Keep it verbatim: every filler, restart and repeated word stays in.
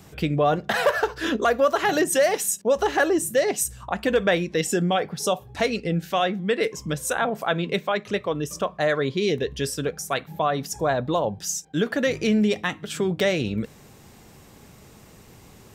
fucking one. Like, what the hell is this? What the hell is this? I could have made this in Microsoft Paint in five minutes myself. I mean, if I click on this top area here that just looks like five square blobs, look at it in the actual game.